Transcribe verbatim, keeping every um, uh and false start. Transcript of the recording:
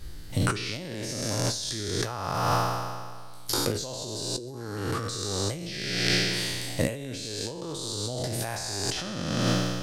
And Christianity is the Spirit of God. But it's also this orderly principle of nature. And Edgar says Logos is a multifaceted term.